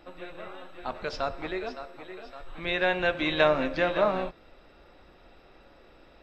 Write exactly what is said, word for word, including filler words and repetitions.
आपका साथ मिलेगा। मेरा नबी लाजवाब